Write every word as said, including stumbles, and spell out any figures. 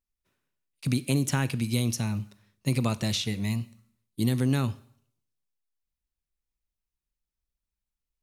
It could be any time, it could be game time. Think about that shit, man. You never know.